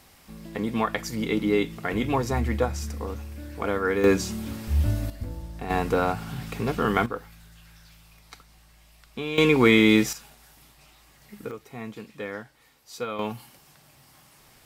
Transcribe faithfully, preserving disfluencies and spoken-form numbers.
I need more X V eighty-eight, or I need more Xandri Dust, or whatever it is. And uh, I can never remember. Anyways, little tangent there. So